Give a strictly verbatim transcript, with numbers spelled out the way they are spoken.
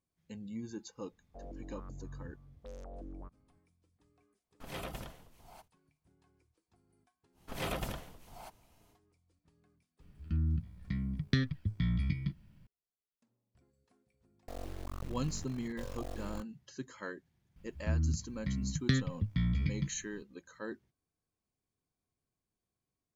and use its hook to pick up the cart. Once the mirror hooked on to the cart, it adds its dimensions to its own to make sure the cart